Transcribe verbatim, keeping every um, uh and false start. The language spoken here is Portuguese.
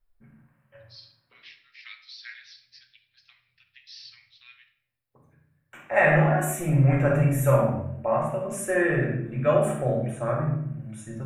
É, não é assim muita atenção. Basta você ligar os pontos, sabe? Não precisa